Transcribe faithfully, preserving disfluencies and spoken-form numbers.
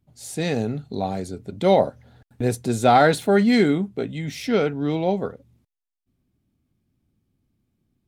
Sin lies at the door. This desires for you, but you should rule over it.